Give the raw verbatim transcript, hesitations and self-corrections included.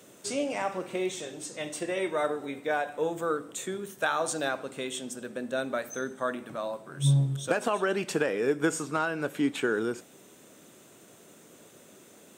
Seeing applications, and today, Robert, we've got over two thousand applications that have been done by third-party developers. So that's already today. This is not in the future. This